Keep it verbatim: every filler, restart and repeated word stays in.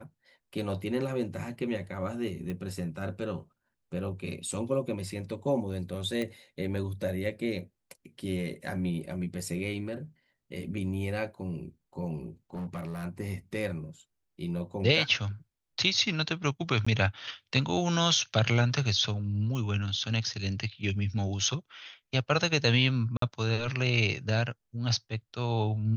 que no tienen las ventajas que me acabas de, de presentar, pero, pero que son con lo que me siento cómodo. Entonces, eh, me gustaría que, que a mi, a mi P C gamer eh, viniera con, con, con parlantes externos y no con De hecho, casco. sí, sí, no te preocupes. Mira, tengo unos parlantes que son muy buenos, son excelentes que yo mismo uso. Y aparte que también va a poderle dar un aspecto